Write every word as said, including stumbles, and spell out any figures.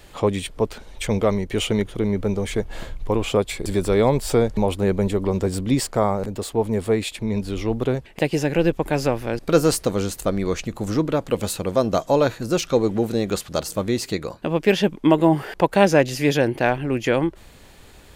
chodzić pod ciągami pieszymi, którymi będą się poruszać zwiedzający. Można je będzie oglądać z bliska, dosłownie wejść między żubry. Takie zagrody pokazowe. Prezes Towarzystwa Miłośników Żubra, profesor Wanda Olech ze Szkoły Głównej Gospodarstwa Wiejskiego. No po pierwsze mogą pokazać zwierzęta ludziom.